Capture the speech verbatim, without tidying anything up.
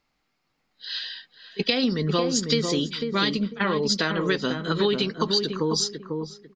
The game involves Dizzy riding barrels down a river, avoiding obstacles.